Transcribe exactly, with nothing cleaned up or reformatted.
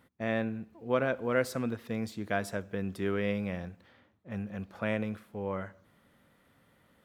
And what are, what are some of the things you guys have been doing and and, and planning for